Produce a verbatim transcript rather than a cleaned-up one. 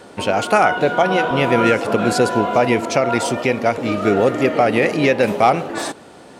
Że aż tak, te panie, nie wiem jaki to był zespół, panie w czarnych sukienkach ich było, dwie panie i jeden pan.